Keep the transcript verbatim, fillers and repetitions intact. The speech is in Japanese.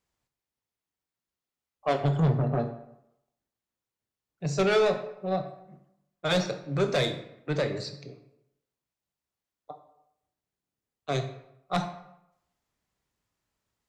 はいはいはいはい。え、それは、あれですか、舞台、舞台でしたっけ？はい。あ、